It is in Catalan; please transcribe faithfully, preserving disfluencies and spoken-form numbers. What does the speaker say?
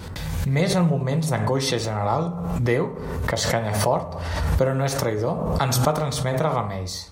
Més en moments d'angoixa general, Déu, que escanya fort, però no és traïdor, ens fa transmetre remeis.